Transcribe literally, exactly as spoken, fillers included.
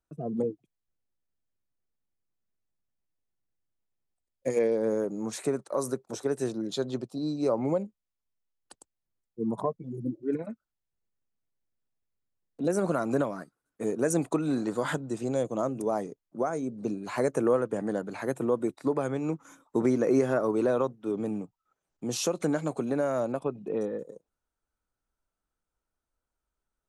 على الباب. آه، مشكلة قصدك مشكلة الشات جي بي تي عموما والمخاطر اللي بنقابلها. لازم يكون عندنا وعي. آه، لازم كل اللي في واحد فينا يكون عنده وعي وعي بالحاجات اللي هو اللي بيعملها، بالحاجات اللي هو بيطلبها منه وبيلاقيها او بيلاقي رد منه. مش شرط ان احنا كلنا ناخد آه،